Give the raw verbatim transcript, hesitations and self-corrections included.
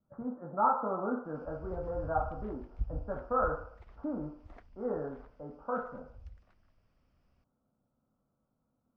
Peace is not so elusive as we have made it out to be. Instead, first, peace is a person.